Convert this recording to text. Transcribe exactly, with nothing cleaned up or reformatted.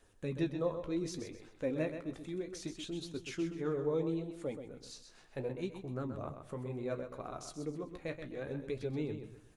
They did not please me. They lacked with few exceptions the true Erewhonian frankness, and an equal number from any other class would have looked happier and better men.